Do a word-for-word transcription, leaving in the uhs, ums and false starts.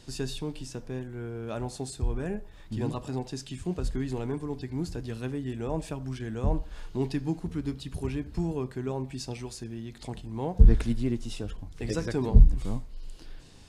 association qui s'appelle euh, Alençon se rebelle, qui mmh. viendra présenter ce qu'ils font parce qu'eux ils ont la même volonté que nous, c'est-à-dire réveiller l'Orne, faire bouger l'Orne, monter beaucoup plus de petits projets pour que l'Orne puisse un jour s'éveiller tranquillement. Avec Lydie et Laetitia je crois. Exactement. Exactement.